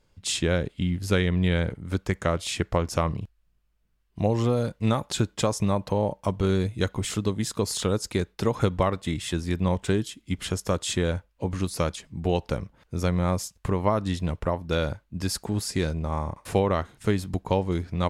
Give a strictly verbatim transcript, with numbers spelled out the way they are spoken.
się i wzajemnie wytykać się palcami. Może nadszedł czas na to, aby jako środowisko strzeleckie trochę bardziej się zjednoczyć i przestać się obrzucać błotem. Zamiast prowadzić naprawdę dyskusje na forach facebookowych, na